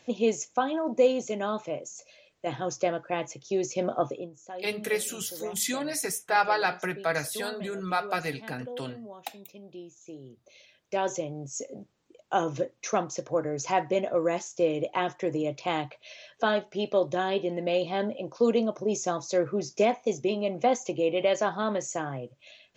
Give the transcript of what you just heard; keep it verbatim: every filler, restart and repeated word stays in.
his final days in office, the House Democrats accused him of inciting. Entre sus funciones estaba la preparación de un mapa del Cantón. Washington, D C Dozens of Trump supporters have been arrested after the attack. Five people died in the mayhem, including a police officer whose death is being investigated as a homicide.